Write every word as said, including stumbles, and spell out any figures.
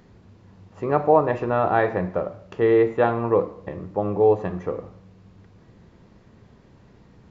Singapore National Eye Centre Kay Siang Road and Punggol Central